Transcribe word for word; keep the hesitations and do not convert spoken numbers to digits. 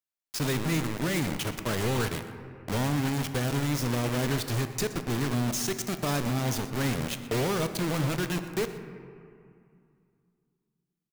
So they've made range a priority. Long-range batteries allow riders to hit typically around sixty-five miles of range, or up to one hundred fifty